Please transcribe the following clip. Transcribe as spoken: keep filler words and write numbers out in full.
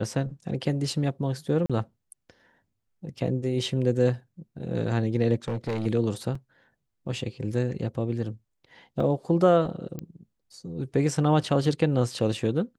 Sen hani kendi işimi yapmak istiyorum da kendi işimde de e, hani yine elektronikle ilgili olursa o şekilde yapabilirim. Ya okulda e, peki sınava çalışırken nasıl çalışıyordun?